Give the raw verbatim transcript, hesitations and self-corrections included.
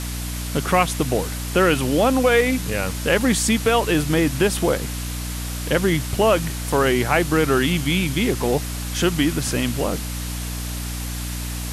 across the board. There is one way. Yeah. Every seatbelt is made this way. Every plug for a hybrid or E V vehicle should be the same plug.